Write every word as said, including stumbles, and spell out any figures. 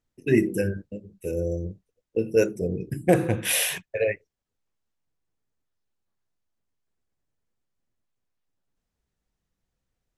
E tan, tan, tan, tan, tan. Peraí.